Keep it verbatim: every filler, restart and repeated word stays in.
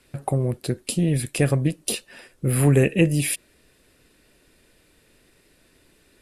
comte Kiev Kerbikh voulait édifier